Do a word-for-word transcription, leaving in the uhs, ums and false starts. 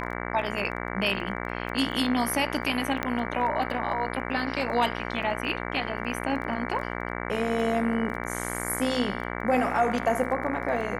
parece deli. Y, y no sé, ¿tú tienes algún otro otro otro plan que o al que quieras ir, que hayas visto de pronto? Eh, sí, bueno, ahorita hace poco me acabé